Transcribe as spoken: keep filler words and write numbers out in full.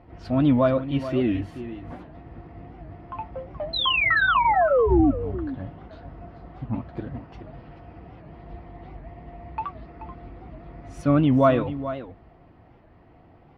Sony Vaio E series. Not correct. Not correct. Sony Vaio.